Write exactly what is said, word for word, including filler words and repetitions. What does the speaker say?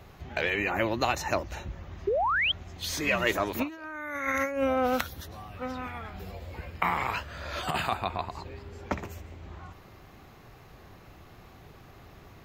Maybe I will not help. See you later. Ah.